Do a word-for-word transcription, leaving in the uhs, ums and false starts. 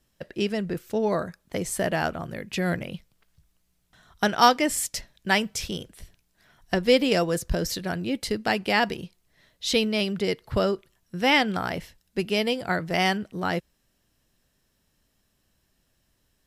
even before they set out on their journey. On August nineteenth, a video was posted on YouTube by Gabby. She named it, quote, Van Life, beginning our van life.